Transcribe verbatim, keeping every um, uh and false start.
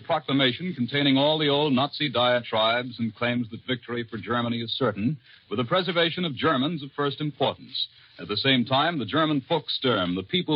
proclamation containing all the old Nazi diatribes and claims that victory for Germany is certain, with the preservation of Germans of first importance. At the same time, the German Volkssturm, the people